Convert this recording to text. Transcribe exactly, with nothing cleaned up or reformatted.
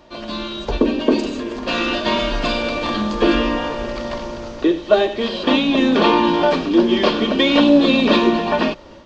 If I could be you, then you could be me.